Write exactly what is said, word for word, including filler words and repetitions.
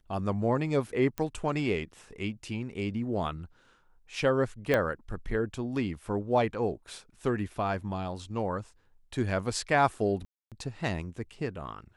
On the morning of April twenty-eighth, eighteen eighty-one, Sheriff Garrett prepared to leave for White Oaks, thirty-five miles north, to have a scaffold to hang the kid on.